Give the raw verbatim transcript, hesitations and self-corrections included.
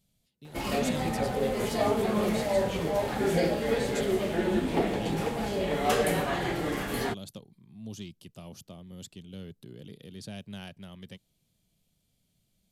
Sellaista musiikkitaustaa myöskin löytyy, eli, eli sä et näe, että nämä on miten